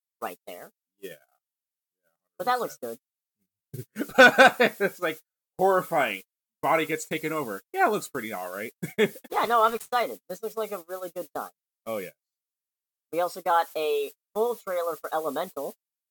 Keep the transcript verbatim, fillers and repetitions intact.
right there. Yeah. yeah but that looks good. It's like horrifying. Body gets taken over. Yeah, it looks pretty alright. Yeah, no, I'm excited. This looks like a really good time. Oh, yeah. We also got a full trailer for Elemental.